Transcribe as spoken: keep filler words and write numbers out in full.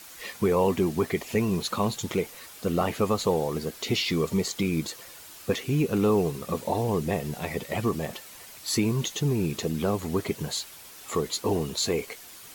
We all do wicked things constantly. The life of us all is a tissue of misdeeds. But he alone, of all men I had ever met, seemed to me to love wickedness for its own sake.